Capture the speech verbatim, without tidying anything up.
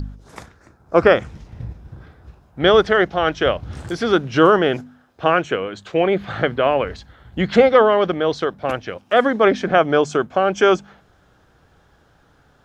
Okay, military poncho. This is a German poncho. It's twenty-five dollars. You can't go wrong with a Milsurp poncho. Everybody should have Milsurp ponchos.